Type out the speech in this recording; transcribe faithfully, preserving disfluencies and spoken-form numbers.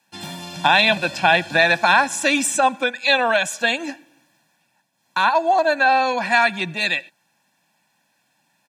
I am the type that if I see something interesting, I want to know how you did it.